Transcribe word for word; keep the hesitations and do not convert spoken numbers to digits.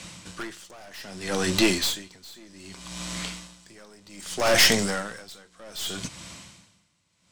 brief flash on the L E D. So you can see the, the L E D flashing there as I press it.